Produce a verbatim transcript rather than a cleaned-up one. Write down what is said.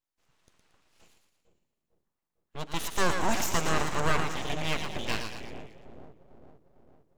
Ну для чего вы со мной разговариваете или нет, блядь?